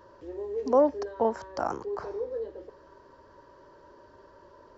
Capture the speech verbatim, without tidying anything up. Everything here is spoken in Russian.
ворлд оф танк